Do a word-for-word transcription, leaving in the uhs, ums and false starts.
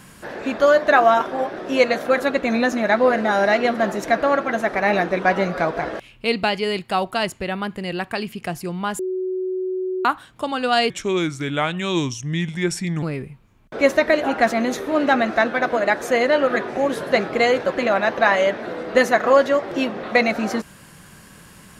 Y todo el trabajo y el esfuerzo que tiene la señora gobernadora Diana Francisca Toro para sacar adelante el Valle del Cauca. El Valle del Cauca espera mantener la calificación más como lo ha hecho desde el año dos mil diecinueve. Que esta calificación es fundamental para poder acceder a los recursos del crédito que le van a traer desarrollo y beneficios.